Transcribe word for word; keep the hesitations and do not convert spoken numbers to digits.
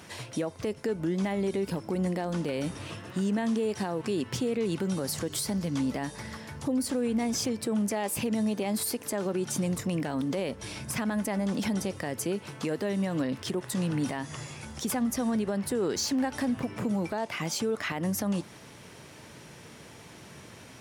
역대급 물난리를 겪고 있는 가운데 이만 개의 가옥이 피해를 입은 것으로 추산됩니다. 홍수로 인한 실종자 세 명에 대한 수색 작업이 진행 중인 가운데 사망자는 현재까지 여덟 명을 기록 중입니다. 기상청은 이번 주 심각한 폭풍우가 다시 올 가능성이 있다.